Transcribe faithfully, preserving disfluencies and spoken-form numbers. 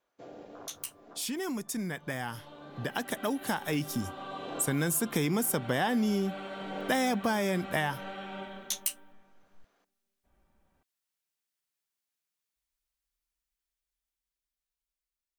Shi ne mutum na ɗaya da aka ɗauka aiki, sannan suka yi masa bayani ɗaya bayan ɗaya.